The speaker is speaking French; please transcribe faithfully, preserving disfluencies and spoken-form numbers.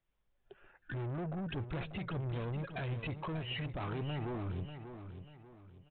Le logo de Plastic Omnium a été conçu par Raymond Vaury.